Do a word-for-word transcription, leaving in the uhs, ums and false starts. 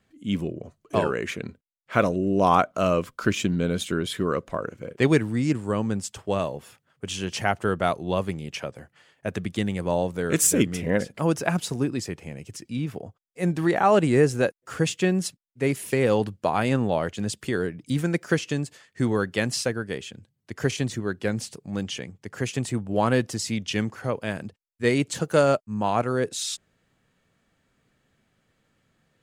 evil iteration, oh. had a lot of Christian ministers who were a part of it. They would read Romans twelve, which is a chapter about loving each other at the beginning of all of their It's their satanic. Meetings. Oh, it's absolutely satanic. It's evil. And the reality is that Christians, they failed by and large in this period. Even the Christians who were against segregation, the Christians who were against lynching, the Christians who wanted to see Jim Crow end, they took a moderate